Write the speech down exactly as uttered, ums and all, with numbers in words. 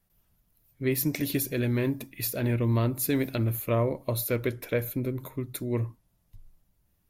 Wesentliches Element ist eine Romanze mit einer Frau aus der betreffenden Kultur.